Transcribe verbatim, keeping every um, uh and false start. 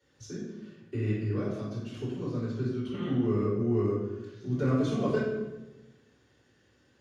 C'est et et ouais, enfin, tu sais, tu te retrouves dans un espèce de truc Mmh. où, heu où, heu où tu as l'impression, en fait